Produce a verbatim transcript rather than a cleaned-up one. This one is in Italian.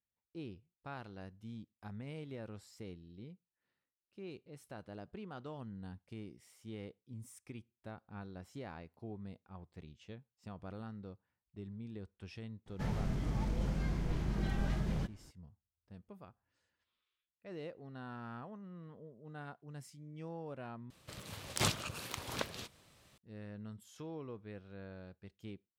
e parla di Amelia Rosselli, che è stata la prima donna che si è iscritta alla S I A E come autrice. Stiamo parlando del milleottocentonovanta, tantissimo tempo fa, ed è una, un, una, una signora, eh, non solo per, perché